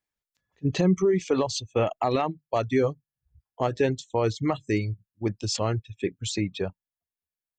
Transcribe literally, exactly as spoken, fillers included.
Contemporary philosopher Alain Badiou identifies matheme with the scientific procedure.